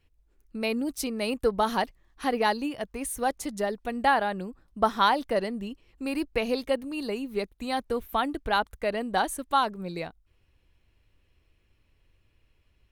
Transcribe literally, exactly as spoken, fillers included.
ਮੈਨੂੰ ਚੇਨੱਈ ਤੋਂ ਬਾਹਰ ਹਰਿਆਲੀ ਅਤੇ ਸਵੱਛ ਜਲ ਭੰਡਾਰਾਂ ਨੂੰ ਬਹਾਲ ਕਰਨ ਦੀ ਮੇਰੀ ਪਹਿਲਕਦਮੀ ਲਈ ਵਿਅਕਤੀਆਂ ਤੋਂ ਫੰਡ ਪ੍ਰਾਪਤ ਕਰਨ ਦਾ ਸੁਭਾਗ ਮਿਲਿਆ।